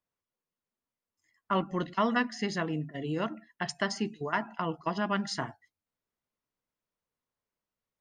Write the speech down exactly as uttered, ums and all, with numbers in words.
El portal d'accés a l'interior està situat al cos avançat.